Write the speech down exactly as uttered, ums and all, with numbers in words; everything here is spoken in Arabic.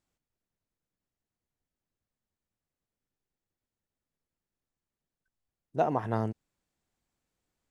لا، ما احنا